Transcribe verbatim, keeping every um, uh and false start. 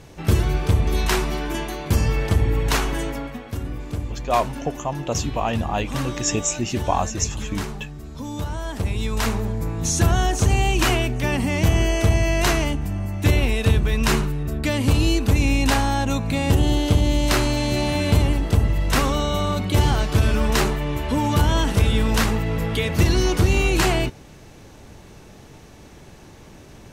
Ausgabenprogramm, das über eine eigene gesetzliche Basis verfügt.